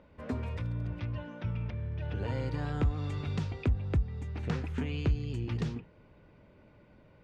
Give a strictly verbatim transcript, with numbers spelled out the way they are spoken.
Lay down.